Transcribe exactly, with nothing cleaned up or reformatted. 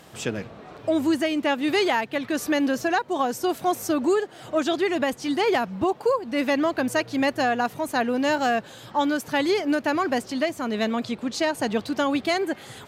exceptionnel. On vous a interviewé il y a quelques semaines de cela pour So France So Good. Aujourd'hui, le Bastille Day, il y a beaucoup d'événements comme ça qui mettent la France à l'honneur en Australie. Notamment le Bastille Day, c'est un événement qui coûte cher, ça dure tout un week-end.